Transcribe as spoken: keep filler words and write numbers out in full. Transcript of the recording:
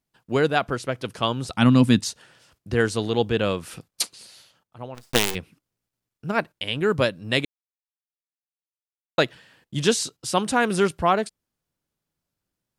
where that perspective comes, I don't know if it's there's a little bit of, I don't want to say, not anger, but negative. Like, you just, sometimes there's products